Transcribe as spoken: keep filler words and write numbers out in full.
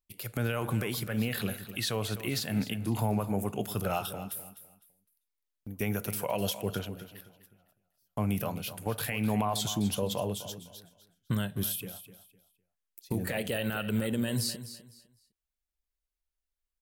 ik heb me er ook een beetje bij neergelegd. Het is zoals het is en ik doe gewoon wat me wordt opgedragen. Want ik denk dat het voor alle sporters een beetje gewoon niet anders. Het wordt geen normaal seizoen zoals alle seizoenen zijn. Nee. Dus ja. Hoe kijk jij naar de medemens?